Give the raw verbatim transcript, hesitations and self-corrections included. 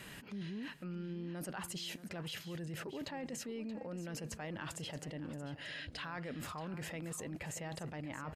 Mhm. neunzehnhundertachtzig, glaube ich, wurde sie verurteilt deswegen und neunzehnhundertzweiundachtzig hat sie dann ihre Tage im Frauengefängnis in Caserta bei Neapel